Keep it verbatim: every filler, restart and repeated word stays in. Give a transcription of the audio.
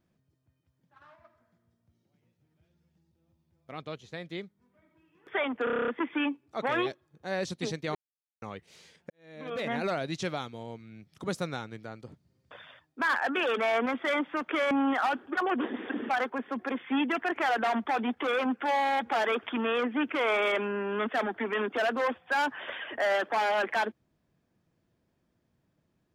Pronto, ci senti? Sento, sì sì. Ok, Voi? adesso ti sì. sentiamo noi. Eh, bene, allora dicevamo, come sta andando intanto? Ma bene, nel senso che abbiamo deciso di fare questo presidio perché era da un po' di tempo, parecchi mesi, che mh, non siamo più venuti alla Dossa, eh, qua al car-